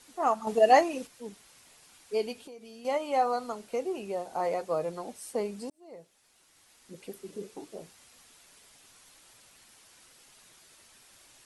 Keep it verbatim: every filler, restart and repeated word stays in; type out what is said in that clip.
Não, mas era isso. Ele queria e ela não queria. Aí agora eu não sei dizer o que foi que foi.